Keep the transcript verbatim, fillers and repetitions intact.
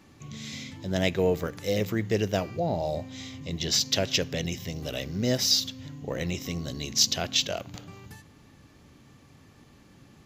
And then I go over every bit of that wall and just touch up anything that I missed or anything that needs touched up.